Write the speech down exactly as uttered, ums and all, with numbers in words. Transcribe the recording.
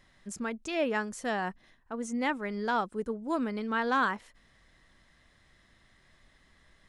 My dear young sir, I was never in love with a woman in my life.